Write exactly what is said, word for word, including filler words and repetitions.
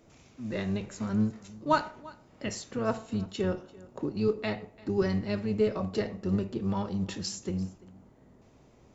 Then next one, what extra feature could you add to an everyday object to make it more interesting?